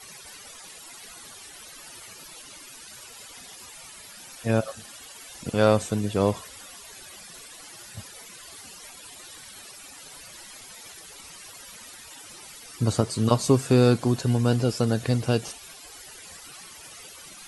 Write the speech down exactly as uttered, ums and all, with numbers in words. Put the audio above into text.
Ja, ja, finde ich auch. Was hast du noch so für gute Momente aus deiner Kindheit?